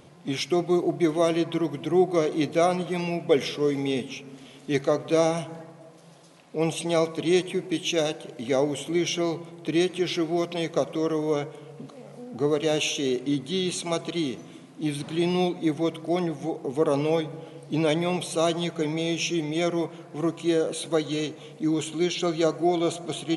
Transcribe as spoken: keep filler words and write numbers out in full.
и чтобы убивали друг друга, и дан ему большой меч. И когда он снял третью печать, я услышал третье животное, которого говорящее: «Иди и смотри». И взглянул, и вот конь вороной, и на нем всадник, имеющий меру в руке своей. И услышал я голос посреди